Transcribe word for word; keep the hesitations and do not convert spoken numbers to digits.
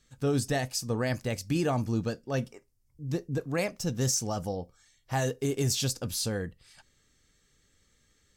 those decks, the ramp decks, beat on blue, but like the, the ramp to this level has is just absurd.